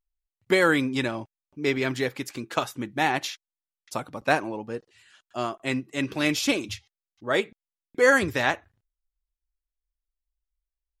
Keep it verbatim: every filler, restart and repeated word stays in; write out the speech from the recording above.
bearing, you know, maybe M J F gets concussed mid-match. We'll talk about that in a little bit. Uh, and, and plans change, right? Bearing that,